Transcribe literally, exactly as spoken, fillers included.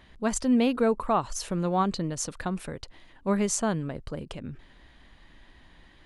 Weston may grow cross from the wantonness of comfort, or his son may plague him.